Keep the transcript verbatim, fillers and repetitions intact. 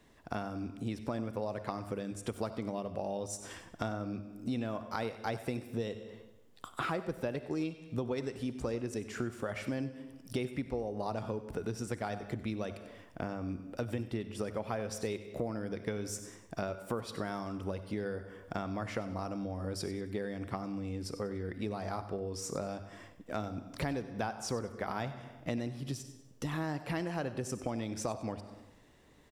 Um, he's playing with a lot of confidence, deflecting a lot of balls. Um, you know, I, I think that hypothetically, the way that he played as a true freshman gave people a lot of hope that this is a guy that could be like um, a vintage, like Ohio State corner that goes uh, first round, like your uh, Marshawn Lattimore's or your Garyon Conley's or your Eli Apple's, uh, um, kind of that sort of guy. And then he just ha- kind of had a disappointing sophomore